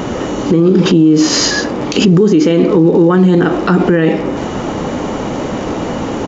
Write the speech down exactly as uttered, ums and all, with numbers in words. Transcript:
Then he is he both his hand one hand up upright.